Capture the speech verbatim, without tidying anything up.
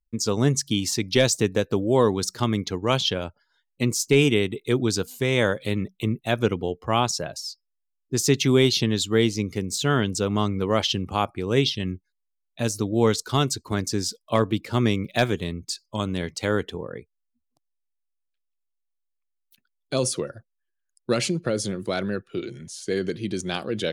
Zelensky suggested that the war was coming to Russia and stated it was a fair and inevitable process. The situation is raising concerns among the Russian population as the war's consequences are becoming evident on their territory. Elsewhere, Russian President Vladimir Putin stated that he does not reject